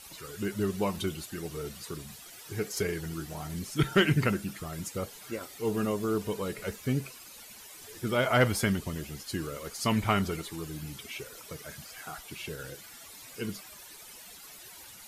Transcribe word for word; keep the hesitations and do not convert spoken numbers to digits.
Right. They, they would love to just be able to sort of hit save and rewind and kind of keep trying stuff yeah. over and over. But like, I think, because I, I have the same inclinations too, right? Like sometimes I just really need to share it. Like I just have to share it. And it's,